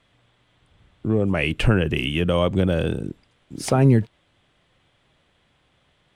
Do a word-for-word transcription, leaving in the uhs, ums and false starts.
ruin my eternity. You know, I'm going to sign your